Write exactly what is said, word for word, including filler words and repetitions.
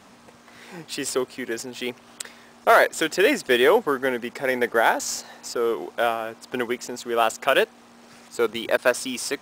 She's so cute, isn't she? Alright, so today's video we're going to be cutting the grass. So uh, it's been a week since we last cut it. So the F S E six